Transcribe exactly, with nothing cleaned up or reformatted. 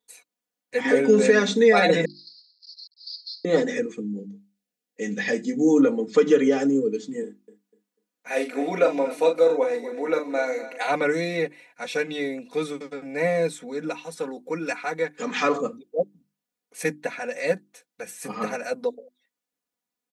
حيكون فيها شنو يعني يعني حلو في الموضوع يعني حيجيبوه لما انفجر يعني ولا شنو هيجيبوه لما انفجر وهيجيبوه لما عملوا ايه عشان ينقذوا الناس وايه اللي حصل وكل حاجة. كم حلقة؟ ست حلقات بس ست أه. حلقات ضبط